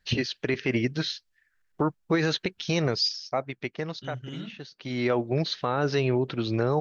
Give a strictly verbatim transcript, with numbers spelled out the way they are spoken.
lanches preferidos por coisas pequenas, sabe? Pequenos Uhum. caprichos que alguns fazem, outros não.